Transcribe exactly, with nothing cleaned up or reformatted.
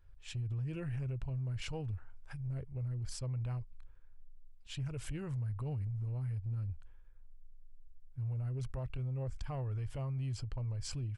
She had laid her head upon my shoulder that night when I was summoned out. She had a fear of my going, though I had none. And when I was brought to the North Tower, they found these upon my sleeve.